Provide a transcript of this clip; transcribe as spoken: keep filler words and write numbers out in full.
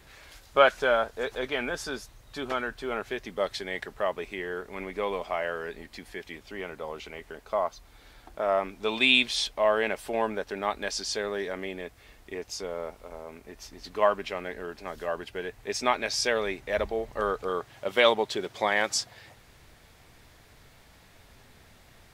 But uh, again, this is two hundred, two hundred fifty bucks an acre probably here. When we go a little higher, you're two hundred fifty to three hundred dollars an acre in cost. Um, the leaves are in a form that they're not necessarily, I mean, it, it's uh, um, it's it's garbage on the, or it's not garbage, but it, it's not necessarily edible or, or available to the plants.